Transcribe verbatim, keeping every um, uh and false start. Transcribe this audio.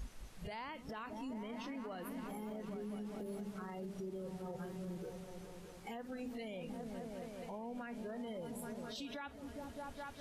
That documentary was everything I didn't know I needed. Everything. Oh my goodness. She dropped, dropped, dropped, dropped.